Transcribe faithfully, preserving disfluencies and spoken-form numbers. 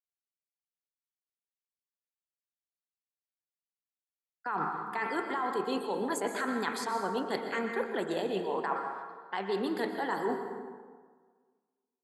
Còn càng ướp lâu thì vi khuẩn nó sẽ thâm nhập sâu vào miếng thịt, ăn rất là dễ bị ngộ độc. Tại vì miếng thịt đó là hữu